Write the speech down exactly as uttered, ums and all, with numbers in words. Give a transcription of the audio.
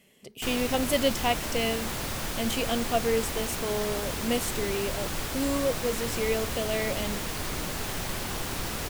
She becomes a detective, and she uncovers this whole mystery of who was the serial killer, and